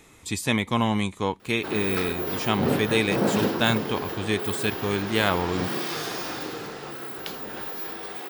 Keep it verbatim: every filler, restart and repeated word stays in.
sistema economico che è diciamo fedele soltanto al cosiddetto cerchio del diavolo.